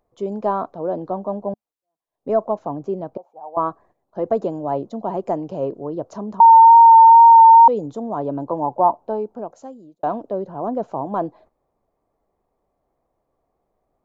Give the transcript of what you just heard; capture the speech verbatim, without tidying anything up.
專家討論剛剛公布美國國防戰略嘅時候話，佢不認為中國喺近期會入侵台。雖然中華人民共和國對佩洛西議長對台灣嘅訪問